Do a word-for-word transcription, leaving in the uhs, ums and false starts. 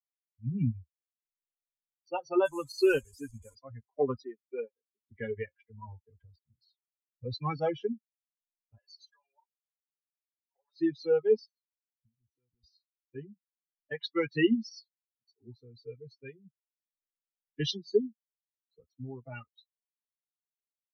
Mm. So that's a level of service, isn't it? It's like a quality of service to go the extra mile for your customers. Personalisation, that's a strong one. Quality of service, service theme. Expertise, it's also a service theme. Efficiency, so it's more about